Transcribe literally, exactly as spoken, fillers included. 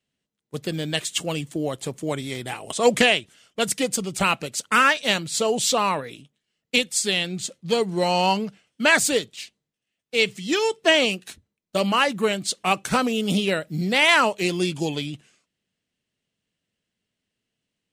within the next twenty-four to forty-eight hours. Okay, let's get to the topics. I am so sorry. It sends the wrong message. If you think the migrants are coming here now illegally,